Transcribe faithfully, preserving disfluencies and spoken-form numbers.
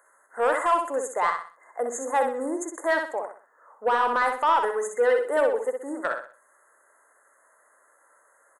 Her health was bad, and she had me to care for, while my father was very ill with a fever.